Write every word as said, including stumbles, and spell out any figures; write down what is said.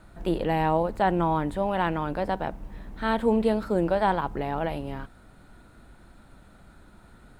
ปกติแล้วจะนอนช่วงเวลานอนก็จะแบบห้าทุ่มเที่ยงคืนก็จะหลับแล้วอะไรอย่างเงี้ย